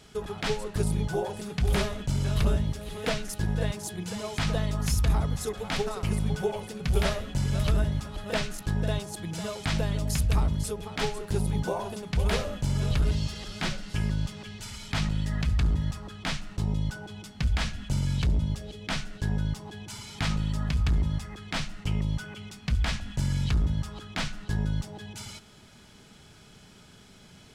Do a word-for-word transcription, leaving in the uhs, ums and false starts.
Overboard, cause we walk in the plane. Plane. Thanks, but thanks, we no thanks. Pirates overboard, cause we walk in the plane. Plane. Thanks, but thanks, we no thanks. Pirates overboard, cause we walk in the plane.